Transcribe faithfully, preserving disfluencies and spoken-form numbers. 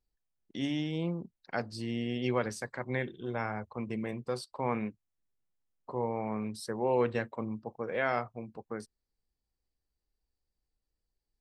Y allí igual esa carne la condimentas con, con cebolla, con un poco de ajo, un poco de